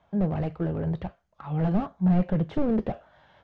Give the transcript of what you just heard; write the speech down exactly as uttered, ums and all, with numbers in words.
அந்த வலைக்குள்ள விழுந்துட்டான். அவ்வளவுதான், மயக்கடிச்சு விழுந்துட்டான்.